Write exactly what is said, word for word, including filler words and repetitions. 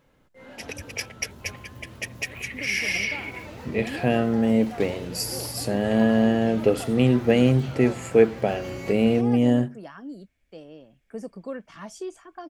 Déjame pensar. dos mil veinte fue pandemia.